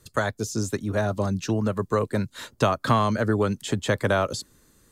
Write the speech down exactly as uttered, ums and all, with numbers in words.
practices that you have on jewel never broken dot com. Everyone should check it out.